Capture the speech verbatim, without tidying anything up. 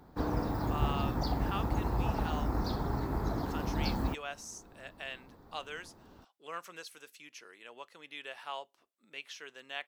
Uh, how can we help countries, the U S and others, learn from this for the future? You know, what can we do to help make sure the next